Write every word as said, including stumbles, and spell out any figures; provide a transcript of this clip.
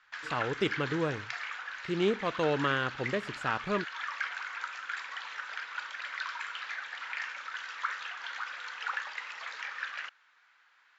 เสาติดมาด้วยทีนี้พอโตมาผมได้ศึกษาเพิ่ม